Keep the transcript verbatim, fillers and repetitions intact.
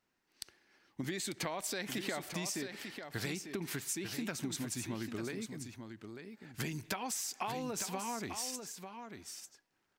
Und willst du tatsächlich willst du auf diese tatsächlich auf Rettung verzichten? Rettung das muss man sich mal überlegen. Sich mal überlegen. Wenn das alles, Wenn das wahr, ist, alles wahr ist,